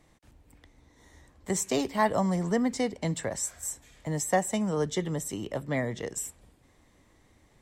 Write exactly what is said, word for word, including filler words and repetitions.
The state had only limited interests in assessing the legitimacy of marriages.